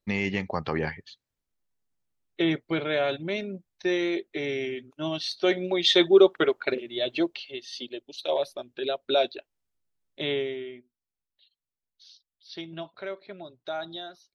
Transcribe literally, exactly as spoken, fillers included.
ella en cuanto a viajes? Eh, pues realmente eh, no estoy muy seguro, pero creería yo que sí le gusta bastante la playa. Eh, sí, no creo que montañas.